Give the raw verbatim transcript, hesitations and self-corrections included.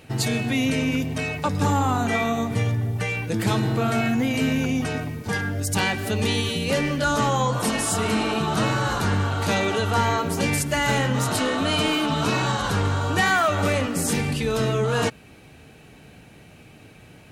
To be a part of the company. It's time for me and all to see. Coat of arms that stands to me. No insecurity.